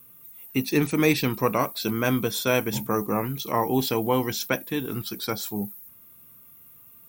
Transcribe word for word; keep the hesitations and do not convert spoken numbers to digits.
Its information products and member service programs are also well respected and successful.